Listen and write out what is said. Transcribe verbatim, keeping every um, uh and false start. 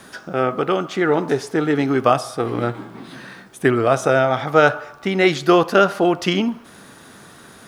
Uh, but don't cheer on, they're still living with us, so uh, still with us. Uh, I have a teenage daughter, fourteen.